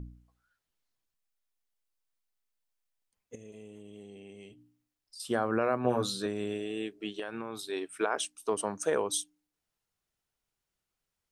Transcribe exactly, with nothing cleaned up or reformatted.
Eh, si habláramos de villanos de Flash, pues todos son feos.